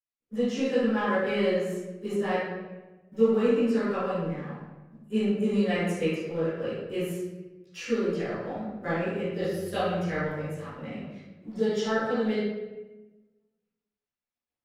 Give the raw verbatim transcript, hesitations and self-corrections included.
The truth of the matter is is that the way things are going now in in the United States politically is truly terrible, right? It there's so many terrible things happening. The chart for the mid